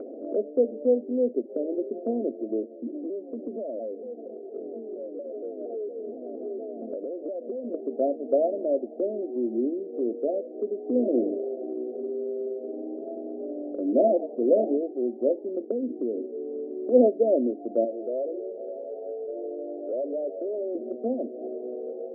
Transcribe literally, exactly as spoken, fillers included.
Let's take a close look at some of the components of this. Mister Ball. There's that business about the bottom are the chains we use to attach to the steering. And that's the lever for adjusting the base rate. What have done, Mister Bottom Bottom? That right there is the pump.